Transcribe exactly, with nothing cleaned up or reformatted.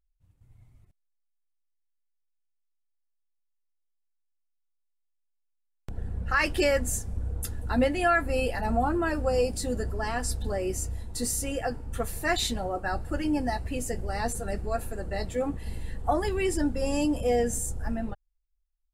Hi kids, I'm in the R V and I'm on my way to the glass place to see a professional about putting in that piece of glass that I bought for the bedroom. Only reason being is I'm in my